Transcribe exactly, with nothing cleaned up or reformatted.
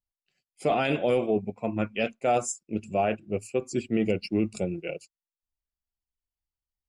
Für einen Euro bekommt man Erdgas mit weit über vierzig Megajoule Brennwert.